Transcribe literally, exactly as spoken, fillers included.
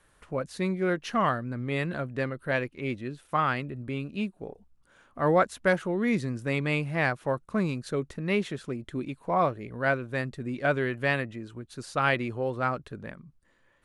To what singular charm the men of democratic ages find in being equal, or what special reasons they may have for clinging so tenaciously to equality rather than to the other advantages which society holds out to them.